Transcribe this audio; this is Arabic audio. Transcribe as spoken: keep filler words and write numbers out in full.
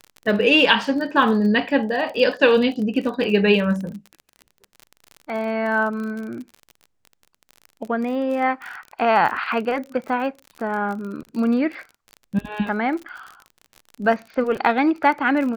طب ايه عشان نطلع من النكد ده، ايه اكتر اغنيه بتديكي طاقه ايجابيه مثلا؟ آم، أغنية آه، حاجات بتاعت آم، منير. مم. تمام. بس والأغاني بتاعت عامر